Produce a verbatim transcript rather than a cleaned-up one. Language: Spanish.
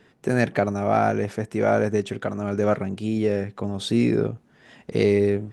tener carnavales, festivales. De hecho, el carnaval de Barranquilla es conocido. eh,